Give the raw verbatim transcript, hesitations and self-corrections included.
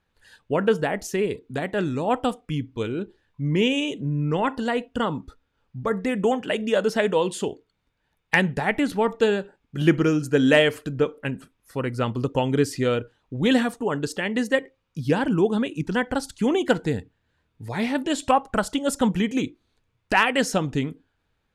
What does that say? That a lot of people may not like Trump, but they don't like the other side also. And that is what the liberals, the left, the and for example, the Congress here will have to understand is that yaar log hame itna trust kyun nahi karte hain? Why have they stopped trusting us completely? That is something